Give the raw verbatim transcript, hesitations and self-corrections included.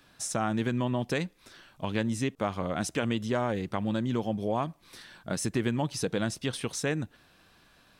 C'est un événement nantais organisé par Inspire Média et par mon ami Laurent Brohat. Cet événement qui s'appelle Inspire sur scène